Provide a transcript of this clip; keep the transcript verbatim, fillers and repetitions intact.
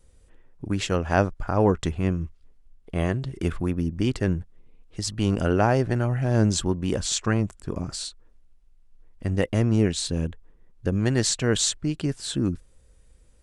we shall have power to him, and if we be beaten, his being alive in our hands will be a strength to us. And the emir said, The minister speaketh sooth.